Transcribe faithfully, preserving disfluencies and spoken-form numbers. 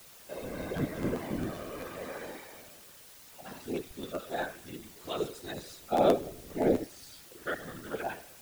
About that, the closeness of Christ.